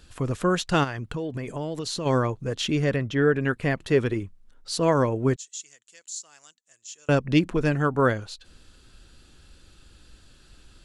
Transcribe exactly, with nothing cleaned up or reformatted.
for the first time told me all the sorrow that she had endured in her captivity, sorrow which she had kept silent and shut up deep within her breast.